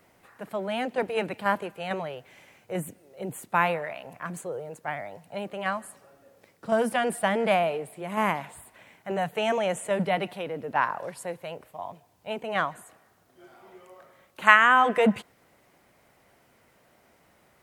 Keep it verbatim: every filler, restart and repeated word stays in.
The philanthropy of the Cathy family is inspiring, absolutely inspiring. Anything else? Closed on Sundays, yes. And the family is so dedicated to that. We're so thankful. Anything else? Cal, good people.